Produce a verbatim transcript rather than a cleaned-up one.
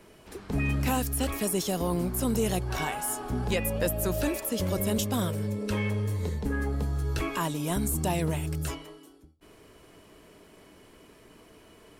Kfz-Versicherung zum Direktpreis. Jetzt bis zu fünfzig Prozent sparen. Allianz Direct.